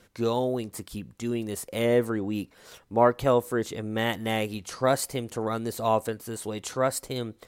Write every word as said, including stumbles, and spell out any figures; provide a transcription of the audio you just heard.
going to keep doing this every week. Mark Helfrich and Matt Nagy, trust him to run this offense this way. Trust him